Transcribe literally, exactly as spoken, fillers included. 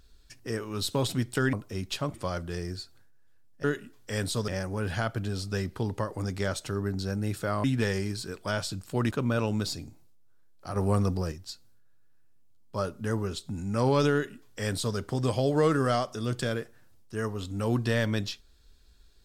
It was supposed to be thirty, a chunk five days. And so, the, and what had happened is they pulled apart one of the gas turbines and they found three days. It lasted forty metal missing out of one of the blades. But there was no other. And so they pulled the whole rotor out. They looked at it. There was no damage.